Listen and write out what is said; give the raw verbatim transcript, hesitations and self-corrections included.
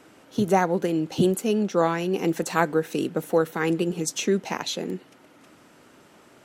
He dabbled in painting, drawing, and photography before finding his true passion.